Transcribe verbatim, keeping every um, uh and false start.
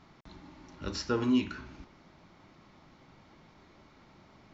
отставник